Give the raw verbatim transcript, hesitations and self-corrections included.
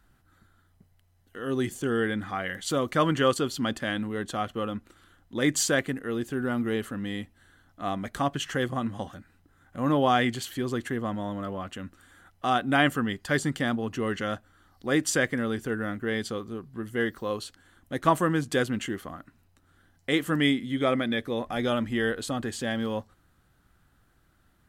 early third and higher. So Kelvin Joseph's my ten. We already talked about him. Late second, early third round grade for me. Um, my comp is Trayvon Mullen. I don't know why. He just feels like Trayvon Mullen when I watch him. Uh, nine for me. Tyson Campbell, Georgia. Late second, early third round grade, so we're very close. My comp for him is Desmond Trufant. Eight for me. You got him at nickel. I got him here. Asante Samuel.